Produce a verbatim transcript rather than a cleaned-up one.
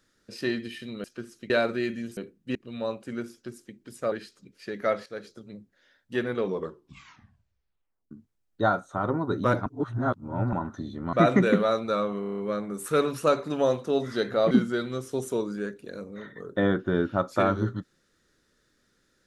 Şey düşünme. Spesifik yerde yediğin bir mantıyla spesifik bir sarıştın şey karşılaştırma. Genel olarak. Ya sarma da iyi Ben ama of ne yapayım ama mantıcıyım ha. ben de ben de abi ben de sarımsaklı mantı olacak abi üzerine sos olacak yani böyle Evet evet, hatta hafif şeyli.